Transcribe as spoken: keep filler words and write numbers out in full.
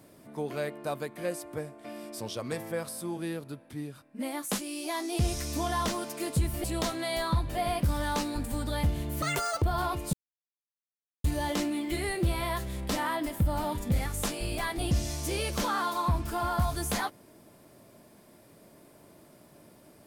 correct avec respect, sans jamais faire sourire de pire. Merci Yannick pour la route que tu fais. Tu remets en paix quand la honte voudrait faire la porte. Tu allumes une lumière calme et forte. Merci Yannick d'y croire encore, de servir.